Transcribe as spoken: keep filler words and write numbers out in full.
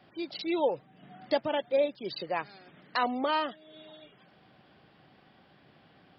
shi ciwo ta farar ɗaya yake shiga amma